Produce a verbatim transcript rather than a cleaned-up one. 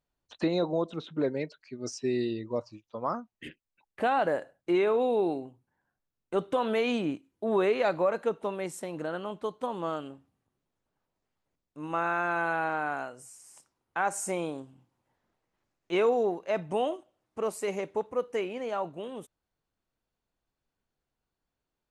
Tem algum outro suplemento que você gosta de tomar? Cara, eu eu tomei whey agora que eu tomei sem grana, não tô tomando. Mas assim, eu é bom pra você repor proteína em alguns